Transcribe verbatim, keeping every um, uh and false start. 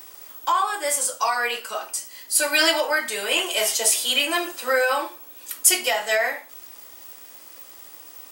All of this is already cooked. So really what we're doing is just heating them through together